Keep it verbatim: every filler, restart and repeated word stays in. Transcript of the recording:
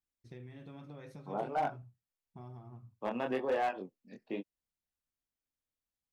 से मैंने तो मतलब ऐसा सोचा वरना था। हाँ हाँ हाँ। वरना देखो यार,